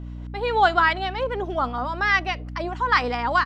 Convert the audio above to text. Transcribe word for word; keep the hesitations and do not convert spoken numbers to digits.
ไม่ให้โวยวายนี่ไงไม่ให้เป็นห่วงเหรอว่าม่าแกอายุเท่าไหร่แล้วอะ